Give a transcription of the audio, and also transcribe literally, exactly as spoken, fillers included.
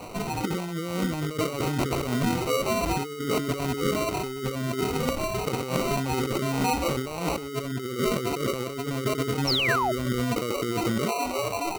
എല്ലാ